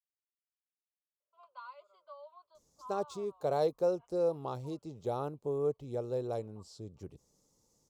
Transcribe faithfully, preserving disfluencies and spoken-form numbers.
سناتچی کریکل تہٕ ماہیت جان پٲٹھۍ یلہٕ لاینن سۭتۍ جُڑِتھ ۔